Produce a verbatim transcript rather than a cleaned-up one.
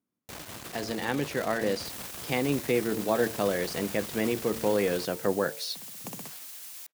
As an amateur artist, Canning favored watercolors and kept many portfolios of her works.